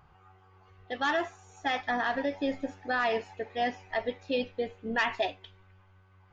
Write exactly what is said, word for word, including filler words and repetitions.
The final set of abilities describes the player's aptitude with magic.